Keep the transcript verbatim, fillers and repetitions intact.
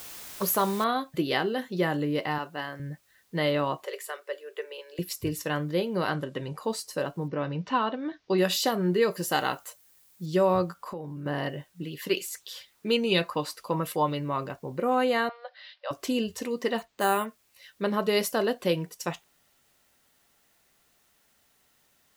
Och samma del gäller ju även när jag till exempel gjorde min livsstilsförändring och ändrade min kost för att må bra i min tarm. Och jag kände ju också så här att jag kommer bli frisk. Min nya kost kommer få min mage att må bra igen. Jag har tilltro till detta. Men hade jag istället tänkt tvärtom